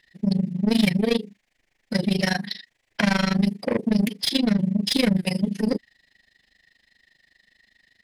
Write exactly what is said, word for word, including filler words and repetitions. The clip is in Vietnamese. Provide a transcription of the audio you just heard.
ừm, nguy hiểm đi. Bởi vì là, à, mình cũng mình khi mà khi mà mình